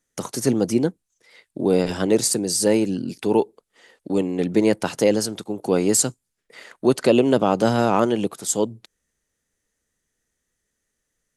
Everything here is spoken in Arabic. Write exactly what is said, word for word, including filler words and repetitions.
تخطيط المدينة، وهنرسم ازاي الطرق، وان البنية التحتية لازم تكون كويسة. واتكلمنا بعدها عن الاقتصاد